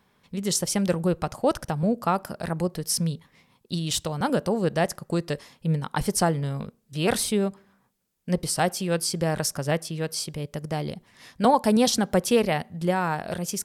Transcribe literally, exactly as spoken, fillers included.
Видишь совсем другой подход к тому, как работают СМИ, и что она готова дать какую-то именно официальную версию, написать ее от себя, рассказать ее от себя и так далее. Но, конечно, потеря для российской